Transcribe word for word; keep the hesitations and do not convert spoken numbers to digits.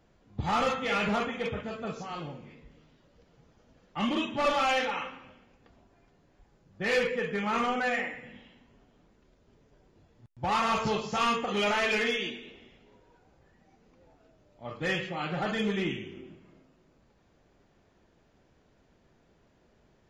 भारत की आजादी के पचहत्तर साल होंगे, अमृत पर्व आएगा। देश के दीवानों ने बारह सौ साल तक लड़ाई लड़ी और देश को आजादी मिली।